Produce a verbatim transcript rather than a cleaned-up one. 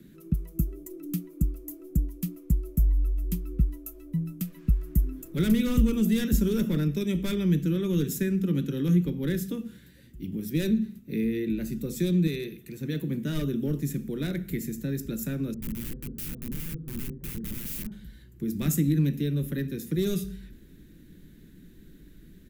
Hola amigos, buenos días, les saluda Juan Antonio Palma, meteorólogo del Centro Meteorológico Por Esto. Y pues bien, eh, la situación de que les había comentado del vórtice polar que se está desplazando hacia... pues va a seguir metiendo frentes fríos.